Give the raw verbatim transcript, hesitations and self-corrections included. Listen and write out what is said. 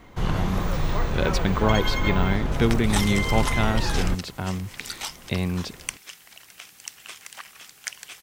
It's been great, you know, building a new podcast and um, and